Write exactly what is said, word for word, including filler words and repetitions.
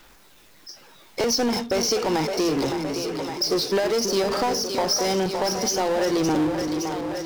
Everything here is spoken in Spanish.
Es una especie comestible. Sus flores y hojas poseen un fuerte sabor a limón.